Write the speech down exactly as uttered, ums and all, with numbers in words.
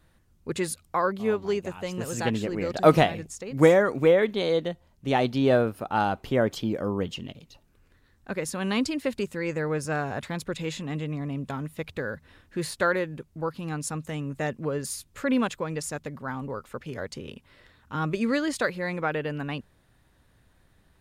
which is arguably oh the thing that was actually built in okay. the United States. Where where did the idea of uh, P R T originate? Okay, so in nineteen fifty-three, there was a, a transportation engineer named Don Fichter who started working on something that was pretty much going to set the groundwork for P R T. Um, but you really start hearing about it in the nineteen